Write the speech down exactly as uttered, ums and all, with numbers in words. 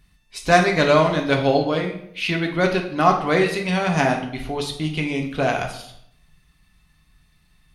Standing alone in the hallway, she regretted not raising her hand before speaking in class.